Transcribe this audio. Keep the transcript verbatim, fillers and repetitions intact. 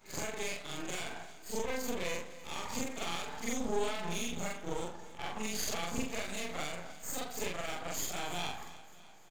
घर के अंदर सुबह सुबह आखिरकार क्यों हुआ नील भट्ट को अपनी शादी करने पर सबसे बड़ा पछतावा।